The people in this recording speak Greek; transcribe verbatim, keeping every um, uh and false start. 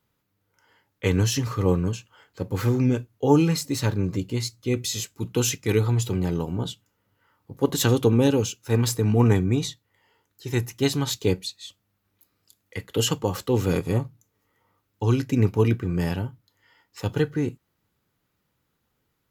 Ενώ συγχρόνως θα αποφεύγουμε όλες τις αρνητικές σκέψεις που τόσο καιρό είχαμε στο μυαλό μας, οπότε σε αυτό το μέρος θα είμαστε μόνο εμείς και οι θετικές μας σκέψεις. Εκτός από αυτό βέβαια, όλη την υπόλοιπη μέρα θα πρέπει